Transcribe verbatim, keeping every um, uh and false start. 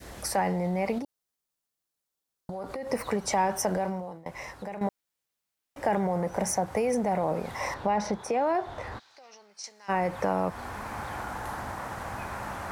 сексуальной энергии, работают и включаются гормоны. Гормоны, гормоны красоты и здоровья. Ваше тело тоже начинает